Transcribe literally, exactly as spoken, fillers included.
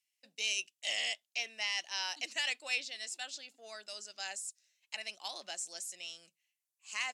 big uh, in that uh, in that equation, especially for those of us, and I think all of us listening, have